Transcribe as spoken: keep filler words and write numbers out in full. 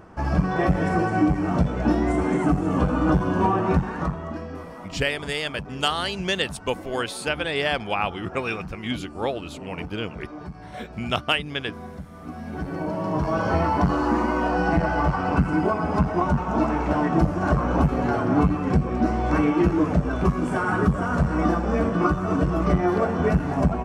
J M and the A M at nine minutes before seven A M Wow, we really let the music roll this morning, didn't we? Nine minutes.